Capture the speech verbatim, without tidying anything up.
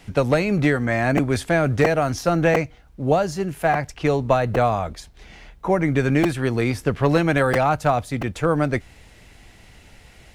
The lame deer man who was found dead on Sunday was in fact killed by dogs. According to the news release, the preliminary autopsy determined the